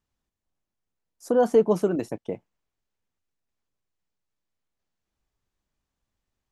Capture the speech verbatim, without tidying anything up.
それは成功するんでしたっけ？